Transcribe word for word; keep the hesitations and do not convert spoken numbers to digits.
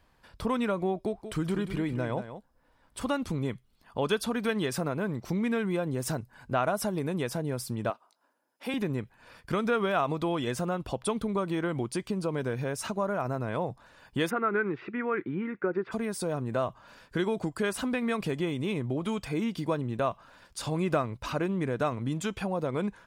토론이라고 꼭 둘둘일 필요 있나요? 초단풍님, 어제 처리된 예산안은 국민을 위한 예산, 나라 살리는 예산이었습니다. 헤이드님, 그런데 왜 아무도 예산안 법정 통과기일을 못 지킨 점에 대해 사과를 안 하나요? 예산안은 십이월 이일까지 처리했어야 합니다. 그리고 국회 삼백 명 개개인이 모두 대의기관입니다. 정의당, 바른미래당, 민주평화당은